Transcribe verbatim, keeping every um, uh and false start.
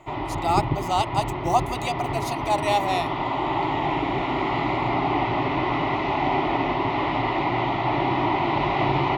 Stock ਬਾਜ਼ਾਰ ਅੱਜ ਬਹੁਤ ਵਧੀਆ ਪ੍ਰਦਰਸ਼ਨ ਕਰ ਰਿਹਾ ਹੈ।